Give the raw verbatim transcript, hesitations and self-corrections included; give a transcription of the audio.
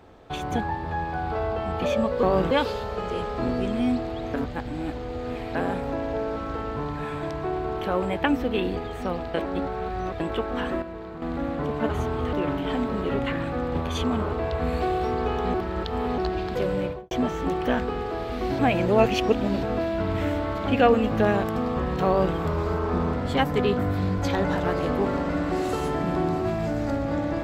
아시죠? 이렇게 심었거든요. 이제 여기는 아, 겨우내 땅속에 있었던 쪽파 쪽파였습니다. 이렇게 한 군데로 다 이렇게 심어놓고 이제 오늘 심었으니까 이 노하기 싶고 비가 오니까 더 씨앗들이 잘 발아되고